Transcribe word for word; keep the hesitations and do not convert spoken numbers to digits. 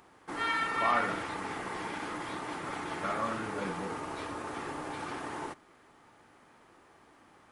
Fire. Power and label.